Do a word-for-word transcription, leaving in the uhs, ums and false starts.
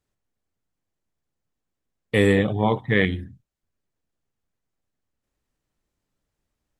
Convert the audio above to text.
Eh, ok.